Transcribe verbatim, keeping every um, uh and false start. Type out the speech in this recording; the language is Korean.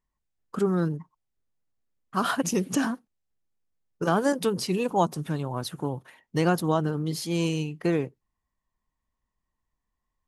그러면, 아, 진짜? 나는 좀 질릴 것 같은 편이어가지고, 내가 좋아하는 음식을